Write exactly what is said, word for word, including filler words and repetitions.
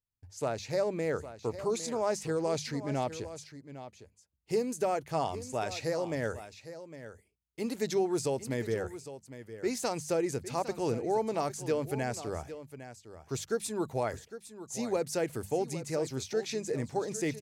slash Hail Mary for personalized hair loss treatment options. Hims.com slash Hail Mary. Individual results may vary. Based on studies of topical and oral minoxidil and finasteride. Prescription required. See website for full details, restrictions, and important safety